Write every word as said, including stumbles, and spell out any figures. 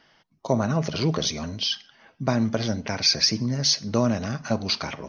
Com en altres ocasions, van presentar-se signes d'on anar a buscar-lo.